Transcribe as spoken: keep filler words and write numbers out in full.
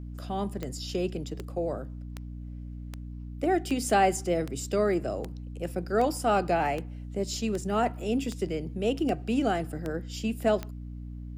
confidence shaken to the core. There are two sides to every story, though. If a girl saw a guy that she was not interested in making a beeline for her, she felt